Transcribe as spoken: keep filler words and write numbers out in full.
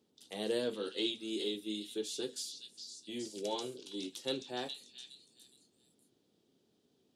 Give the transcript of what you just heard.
ADAV or A D A V Fish six, you've won the ten pack